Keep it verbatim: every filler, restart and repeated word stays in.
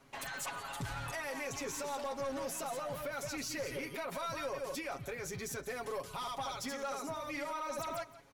É neste sábado no Salão Fest Xerri Carvalho, dia treze de setembro, a partir das nove horas da noite.